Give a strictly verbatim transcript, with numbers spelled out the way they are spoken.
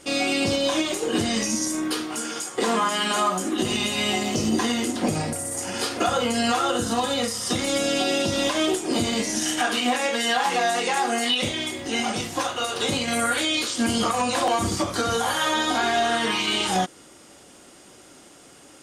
Don't you want fuck 'cause I